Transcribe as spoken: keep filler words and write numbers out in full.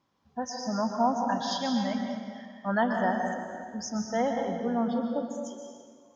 Passe son enfance à Schirmeck, en Alsace, où son père est boulanger-pâtissier.